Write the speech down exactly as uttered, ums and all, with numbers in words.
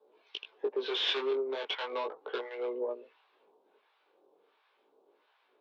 It is a civil matter, not a criminal one.